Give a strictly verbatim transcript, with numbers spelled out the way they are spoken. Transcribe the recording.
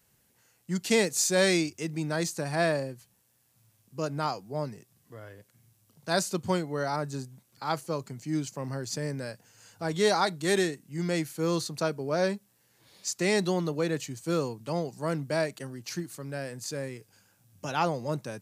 you can't say it'd be nice to have, but not want it. Right. That's the point where I just I felt confused from her saying that. Like, yeah, I get it. You may feel some type of way. Stand on the way that you feel. Don't run back and retreat from that and say, but I don't want that.